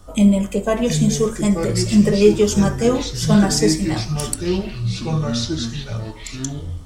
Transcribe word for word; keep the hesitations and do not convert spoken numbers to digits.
en el que varios insurgentes, entre ellos Mateu, son asesinados.